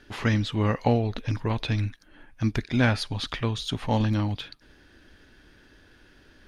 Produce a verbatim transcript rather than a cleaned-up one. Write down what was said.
The frames were old and rotting, and the glass was close to falling out.